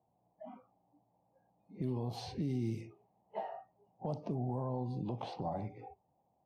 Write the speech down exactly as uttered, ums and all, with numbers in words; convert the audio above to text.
you will see what the world looks like